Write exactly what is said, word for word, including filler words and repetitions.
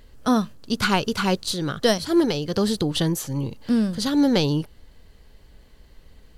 嗯，一台一胎制嘛，对，他们每一个都是独生子女，嗯，可是他们每一